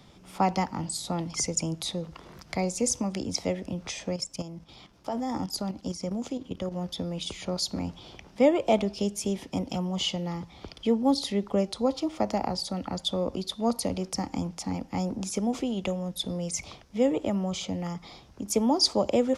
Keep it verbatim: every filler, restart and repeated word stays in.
Father and Son season two. Guys, this movie is very interesting. Father and Son is a movie you don't want to miss, trust me. Very educative and emotional. You won't regret watching Father and Son at all. It's worth your little and time, and it's a movie you don't want to miss. Very emotional. It's a must for every